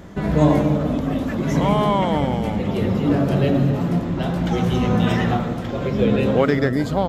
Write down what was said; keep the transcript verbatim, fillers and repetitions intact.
ก็เป็นเกียรติที่ได้มาเล่นณเวทีแห่งนี้นะครับก็ไม่เคยเล่นโอ้เด็กๆนี่ชอบ